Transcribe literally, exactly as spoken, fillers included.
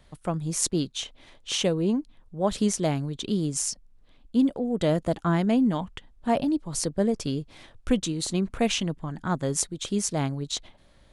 from his speech, showing what his language is, in order that I may not, by any possibility, produce an impression upon others which his language